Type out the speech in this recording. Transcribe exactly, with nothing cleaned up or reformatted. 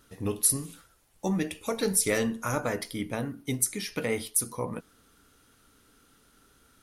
nutzen, um mit potenziellen Arbeitgebern ins Gespräch zu kommen.